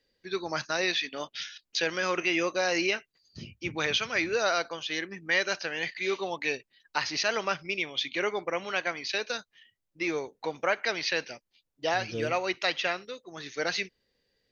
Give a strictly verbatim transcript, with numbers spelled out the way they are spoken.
compito con más nadie, sino ser mejor que yo cada día. Y pues eso me ayuda a conseguir mis metas. También escribo como que así sea lo más mínimo. Si quiero comprarme una camiseta, digo, comprar camiseta. Ya, y yo Ok. la voy tachando como si fuera así.